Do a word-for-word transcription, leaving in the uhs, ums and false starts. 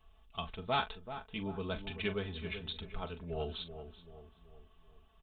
After that, he will be left to gibber his visions to padded walls.